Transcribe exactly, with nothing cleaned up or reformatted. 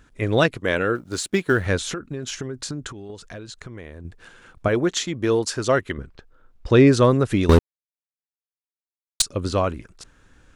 In like manner, the speaker has certain instruments and tools at his command by which he builds his argument, plays on the feelings of his audience,